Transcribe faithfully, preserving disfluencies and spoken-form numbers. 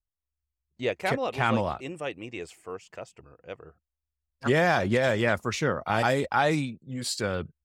Yeah, Camelot, Camelot. was like Invite Media's first customer ever. Yeah, yeah, yeah, for sure. I, I used to